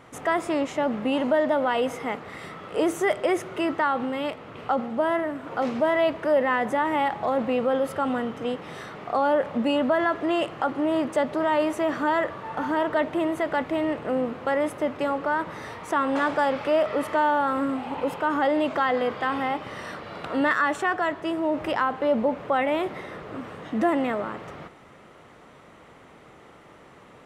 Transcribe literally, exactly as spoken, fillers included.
इसका शीर्षक Birbal the vice है। इस इस किताब में अकबर अकबर एक राजा है और बीरबल उसका मंत्री, और बीरबल अपनी अपनी चतुराई से हर हर कठिन से कठिन परिस्थितियों का सामना करके उसका उसका हल निकाल लेता है। मैं आशा करती हूँ कि आप ये बुक पढ़ें। धन्यवाद।